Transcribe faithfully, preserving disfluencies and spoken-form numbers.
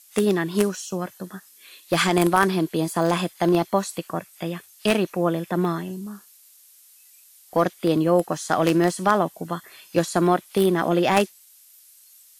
Tiinan hiussuortuma ja hänen vanhempiensa lähettämiä postikortteja eri puolilta maailmaa. Korttien joukossa oli myös valokuva, jossa Morttiina oli äiti